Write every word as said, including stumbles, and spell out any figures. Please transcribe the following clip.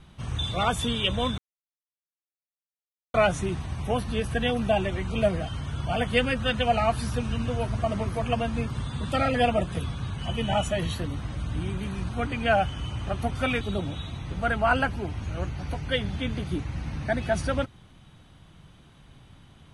రాసి అమౌంట్ రాసి పోస్ట్ చేస్తూనే ఉండాలి రెగ్యులర్ గా. వాళ్ళకి ఏమైతుందంటే వాళ్ళ ఆఫీసుల నుండి ఒక పదమూడు కోట్ల మంది ఉత్తరాలు కనబడతాయి. అది నా సజెషన్. ఇది ఇంకోటిగా ప్రతి ఒక్కరు లేకున్నాము మరి వాళ్లకు ప్రతి ఒక్క ఇంటింటికి కానీ కస్టమర్